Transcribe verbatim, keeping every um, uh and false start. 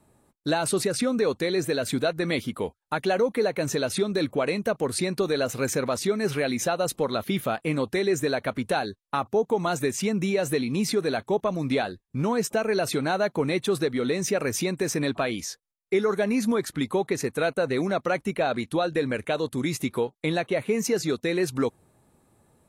La Asociación de Hoteles de la Ciudad de México aclaró que la cancelación del cuarenta por ciento de las reservaciones realizadas por la FIFA en hoteles de la capital, a poco más de cien días del inicio de la Copa Mundial, no está relacionada con hechos de violencia recientes en el país. El organismo explicó que se trata de una práctica habitual del mercado turístico, en la que agencias y hoteles bloquean